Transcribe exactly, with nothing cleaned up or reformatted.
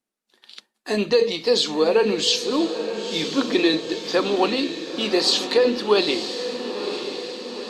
Anda di tazwara n usefru ibeggen-d tamuɣli i d as-fkan twali.